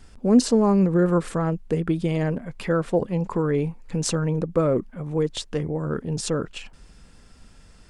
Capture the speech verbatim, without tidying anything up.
Once along the riverfront, they began a careful inquiry concerning the boat of which they were in search.